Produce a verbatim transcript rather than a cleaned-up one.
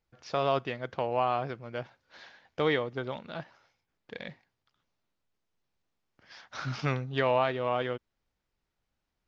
稍稍点个头啊什么的，都有这种的。对，有啊有啊有。